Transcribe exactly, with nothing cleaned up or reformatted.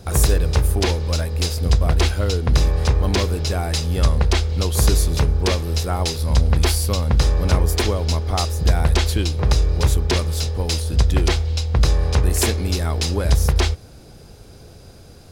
I said it before, but I guess nobody heard me. My mother died young, no sisters or brothers, I was the only son. When I was twelve, my pops died too. What's a brother supposed to do? They sent me out west.